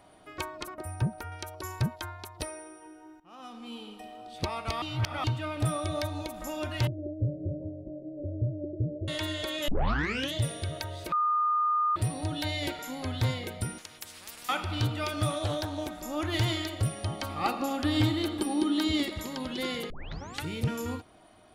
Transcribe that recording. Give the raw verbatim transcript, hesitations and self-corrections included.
আমি সারা জনম ভরে কুলে কুলে আটি জনম ভরে সাগরের কুলে কুলে ঝিনুক